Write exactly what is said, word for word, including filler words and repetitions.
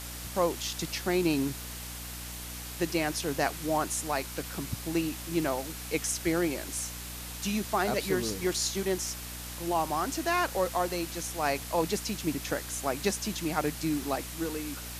approach to training the dancer that wants like the complete, you know, experience. Do you find Absolutely. that your your students glom onto that, or are they just like, oh, just teach me the tricks, like just teach me how to do like really